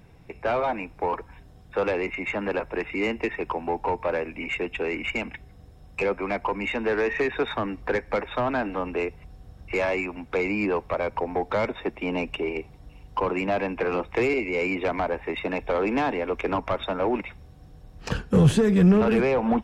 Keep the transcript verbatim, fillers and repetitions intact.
estaban y por sola decisión de la Presidente se convocó para el dieciocho de diciembre. Creo que una comisión de receso son tres personas en donde si hay un pedido para convocar se tiene que coordinar entre los tres y de ahí llamar a sesión extraordinaria, lo que no pasó en la última. O sea que no, no le veo muy,